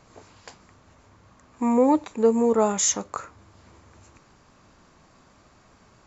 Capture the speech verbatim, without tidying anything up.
мот до мурашек